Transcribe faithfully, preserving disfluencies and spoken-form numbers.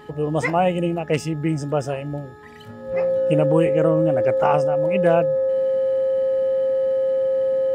Pero mas maayo kining na kay siblings ba sa imong kinabuhi karon nga nagataas na among edad.